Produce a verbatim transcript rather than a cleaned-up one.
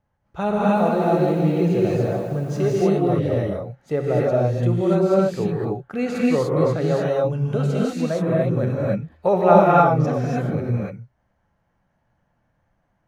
भारत आरो इंलेन्डनि गेजेराव मोनसे अडिआइआव जेब्ला जों जुबराजसिंहखौ क्रिस ब्रडनि सायाव मोनद' सिक्स बुनाय नुदोंमोन अब्ला आं जाखांदोंमोन।